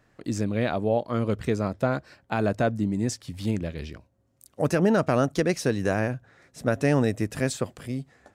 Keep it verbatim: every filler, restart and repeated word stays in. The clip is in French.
Ils aimeraient avoir un représentant à la table des ministres qui vient de la région. On termine en parlant de Québec solidaire. Ce matin, on a été très surpris